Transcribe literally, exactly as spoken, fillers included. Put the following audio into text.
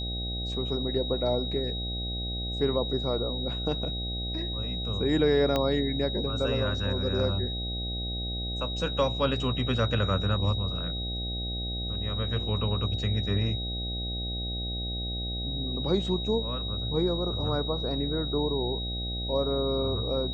Social media पर डाल के फिर वापस आ जाऊंगा। वही तो सही लगेगा ना भाई, इंडिया का झंडा मजा ही आ लगाऊंगा जाएगा उधर यार। जाके। सबसे टॉप वाले चोटी पे जाके लगा देना, बहुत मजा आएगा। दुनिया में फिर फोटो वोटो खींचेंगी तेरी। हम्म, भाई सोचो और बता। भाई, अगर बता। हमारे पास एनीवेयर डोर हो और हाँ हाँ। अ,